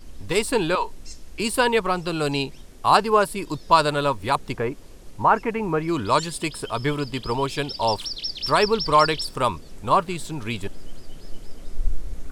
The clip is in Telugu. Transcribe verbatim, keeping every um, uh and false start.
దేశంలో ఈశాన్య ప్రాంతంలోని ఆదివాసీ ఉత్పాదనల వ్యాప్తికై మార్కెటింగ్ మరియు లాజిస్టిక్స్ అభివృద్ధి promotion of tribal products from north eastern region.